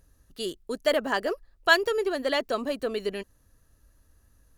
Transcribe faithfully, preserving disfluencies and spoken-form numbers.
కి ఉత్తర భాగం పంతొమ్మిది వందల తొంభై తొమ్మిది నుండి